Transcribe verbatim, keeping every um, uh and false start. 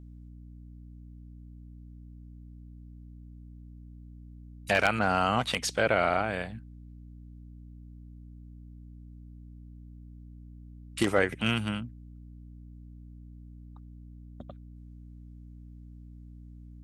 Era não, tinha que esperar, é. Que vai. Uhum.